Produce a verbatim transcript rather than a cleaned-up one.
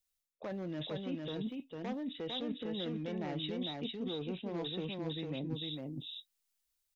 Quan ho necessiten, Quan ho necessiten poden ser sorprenentment àgils i curosos en els seus moviments. moviments.